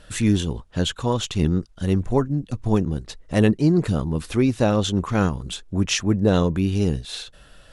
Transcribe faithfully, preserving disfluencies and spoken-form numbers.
refusal has cost him an important appointment and an income of three thousand crowns, which would now be his.